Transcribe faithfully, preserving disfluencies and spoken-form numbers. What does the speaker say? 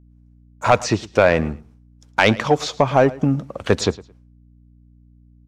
Hat sich dein Einkaufsverhalten, Rezept